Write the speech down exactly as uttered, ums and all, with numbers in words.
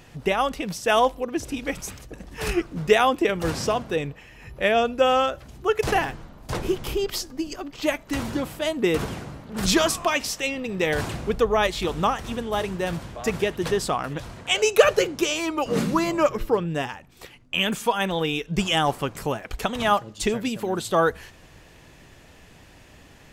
downed himself. One of his teammates downed him or something. And uh, look at that. He keeps the objective defended just by standing there with the riot shield, not even letting them to get the disarm. And he got the game win from that. And finally, the alpha clip. Coming out two v four to start.